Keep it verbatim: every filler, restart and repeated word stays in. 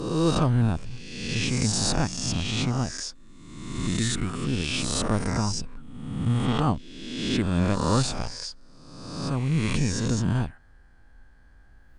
She expects what she likes. You speak freely, she spread the gossip. You don't. She really never respects. So when you do, it doesn't matter.